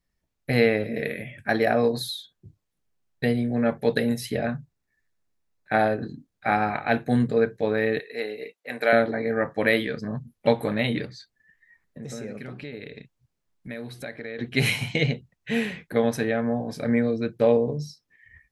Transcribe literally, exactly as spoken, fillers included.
eh, aliados de ninguna potencia al, a- al punto de poder eh, entrar a la guerra por ellos, ¿no? O con ellos. Es Entonces creo cierto. que me gusta creer que como seríamos amigos de todos,